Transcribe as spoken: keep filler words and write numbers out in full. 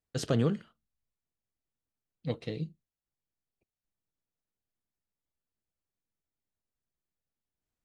¿Español? Ok.